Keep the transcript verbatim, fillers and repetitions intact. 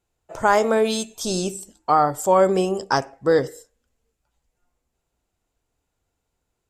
The primary teeth are forming at birth.